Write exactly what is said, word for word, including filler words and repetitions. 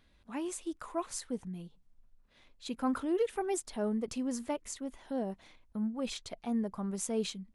Why is he cross with me? She concluded from his tone that he was vexed with her and wished to end the conversation.